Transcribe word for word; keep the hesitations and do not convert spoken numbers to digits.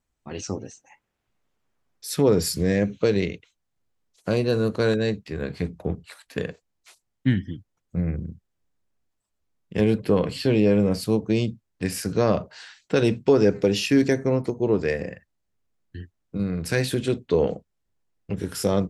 ありそうですね。そうですね。やっぱり、間抜かれないっていうのは結構大きくて、うん、うん。やると、一人やるのはすごくいいですが、ただ一方でやっぱり集客のところで、うん、うん、最初ちょっとお客さん